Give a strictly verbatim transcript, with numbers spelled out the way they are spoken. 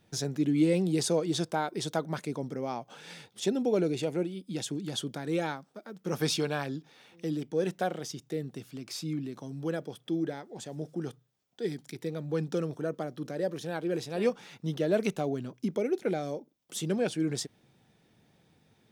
sentir bien y eso, y eso, está, eso está más que comprobado. Siendo un poco a lo que decía Flor y, y, a su, y a su tarea profesional, el de poder estar resistente, flexible, con buena postura, o sea, músculos eh, que tengan buen tono muscular para tu tarea profesional arriba del escenario, ni que hablar que está bueno. Y por el otro lado, si no me voy a subir un escenario,